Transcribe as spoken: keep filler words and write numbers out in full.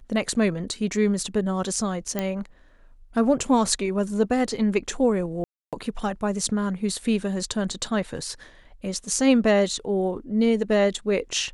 The next moment he drew Mister Bernard aside, saying, "I want to ask you whether the bed in Victoria Ward, occupied by this man whose fever has turned to typhus, is the same bed or near the bed which—"